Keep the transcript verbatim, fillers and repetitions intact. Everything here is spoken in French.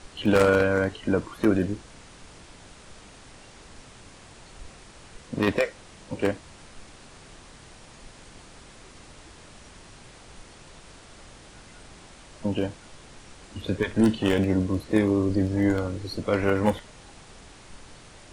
qui l'a qui l'a poussé au début. Des techs. Ok. Ok. C'est peut-être lui qui a dû le booster au début, euh, je sais pas, je, je m'en souviens.